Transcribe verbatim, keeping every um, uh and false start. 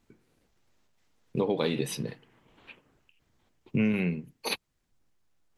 の方がいいですね。うん。